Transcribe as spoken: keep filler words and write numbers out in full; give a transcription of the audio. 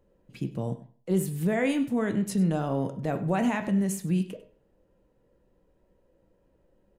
people. It is very important to know that what happened this week